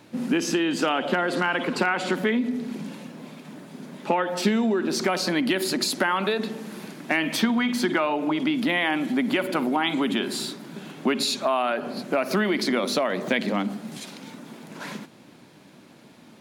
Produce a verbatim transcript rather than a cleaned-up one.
This is uh, Charismatic Catastrophe. Part two, we're discussing the gifts expounded. And two weeks ago, we began the gift of languages, which, uh, uh, three weeks ago, sorry. Thank you, hon.